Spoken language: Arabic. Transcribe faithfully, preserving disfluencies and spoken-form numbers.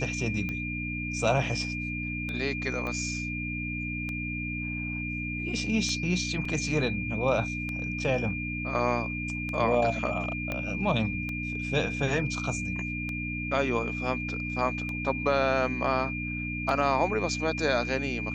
تحتدي بي صراحة. ليه كده بس؟ يش يش يشتم كثيرا هو، تعلم. اه اه عندك حق. ومهم فهمت قصدي. ايوه أيوة، فهمت فهمتك. طب آم، آه، انا عمري ما سمعت اغاني